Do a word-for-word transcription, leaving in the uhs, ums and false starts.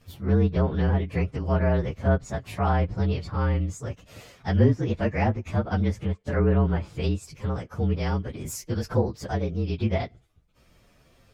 just really don't know how to drink the water out of the cups. I've tried plenty of times. Like, I mostly, if I grab the cup, I'm just gonna throw it on my face to kind of like cool me down, but it's, it was cold, so I didn't need to do that.